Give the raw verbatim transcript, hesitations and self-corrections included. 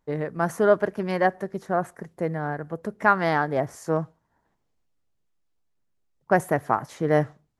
Eh, ma solo perché mi hai detto che c'ho la scritta in erbo. Tocca a me adesso. Questa è facile.